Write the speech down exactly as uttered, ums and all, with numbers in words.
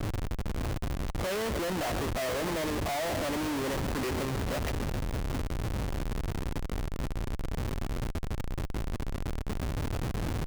Players win matches by eliminating all enemy units producing damage.